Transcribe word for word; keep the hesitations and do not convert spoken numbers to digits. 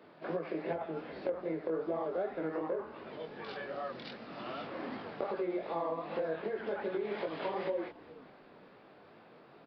Commercial captain, certainly for as long as I can remember. Property of uh, Pierce McNamee from Convoy.